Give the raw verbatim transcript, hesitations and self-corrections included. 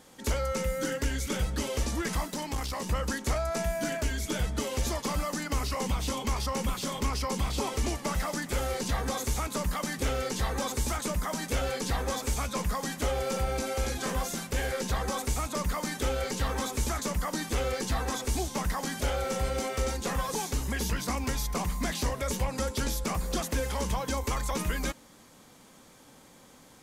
The beast let go. We come to mash up everything. The beast let go. So come let we mash up, mash up, mash up, mash up, mash up, mash up. Move back how we dangerous. Hands up how we dangerous. Smash up how we dangerous. Hands up how we dangerous. Dangerous. Hands up how we dangerous. Smash up how we dangerous. Move back how we dangerous. Missus and Mister, make sure this one register. Just take out all your flags and spin it.